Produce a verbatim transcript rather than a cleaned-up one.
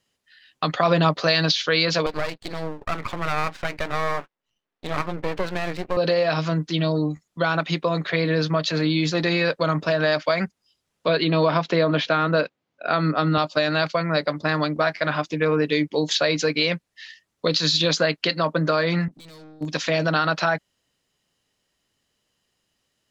I'm probably not playing as free as I would like. You know, I'm coming off thinking, oh, you know, I haven't beat as many people today. I haven't, you know, ran at people and created as much as I usually do when I'm playing left wing. But, you know, I have to understand that I'm I'm not playing left wing, like I'm playing wing back, and I have to be able to do both sides of the game, which is just like getting up and down, you know, defending and attacking.